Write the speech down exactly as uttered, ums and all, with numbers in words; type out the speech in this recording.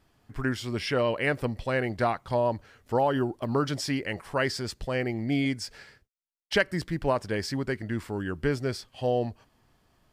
Producer of the show, anthem planning dot com, for all your emergency and crisis planning needs. Check these people out today. See what they can do for your business, home,